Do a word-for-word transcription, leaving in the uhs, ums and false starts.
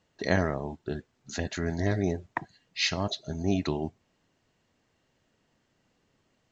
Darrow, the veterinarian, shot a needle